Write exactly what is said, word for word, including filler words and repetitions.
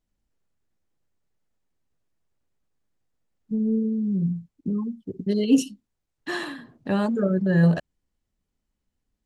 Hum, nossa, gente, eu adoro ela.